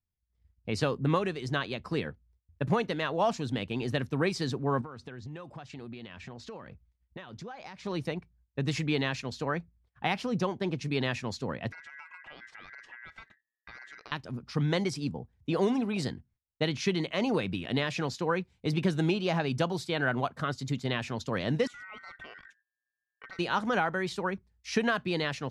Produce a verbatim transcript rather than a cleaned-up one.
Okay, so the motive is not yet clear. The point that Matt Walsh was making is that if the races were reversed, there is no question it would be a national story. Now, do I actually think that this should be a national story? I actually don't think it should be a national story. I think it's an act of tremendous evil. The only reason that it should in any way be a national story is because the media have a double standard on what constitutes a national story. And this, the Ahmaud Arbery story, should not be a national